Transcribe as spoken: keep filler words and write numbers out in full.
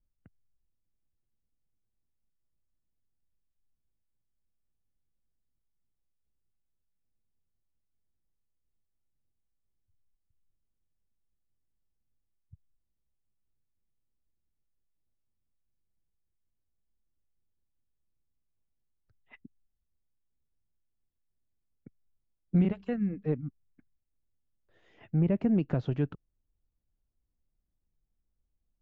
Mira que en, eh, mira que en mi caso yo